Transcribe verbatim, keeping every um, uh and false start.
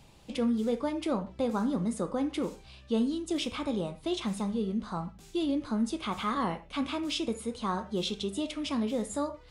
中一位观众被网友们所关注，原因就是他的脸非常像岳云鹏。岳云鹏去卡塔尔看开幕式的词条也是直接冲上了热搜。